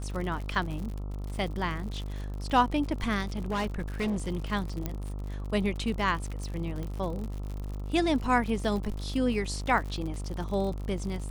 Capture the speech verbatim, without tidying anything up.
guests were not coming," said Blanche, stopping to pant and wipe her crimson countenance when her two baskets were nearly full. "He'll impart his own peculiar starchiness to the whole business,